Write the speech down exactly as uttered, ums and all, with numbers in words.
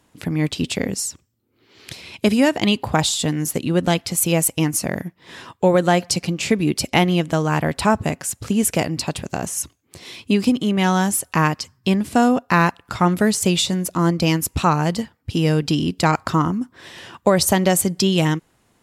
from your teachers. If you have any questions that you would like to see us answer or would like to contribute to any of the latter topics, please get in touch with us. You can email us at info at conversationsondancepod, P O D, dot com, or send us a D M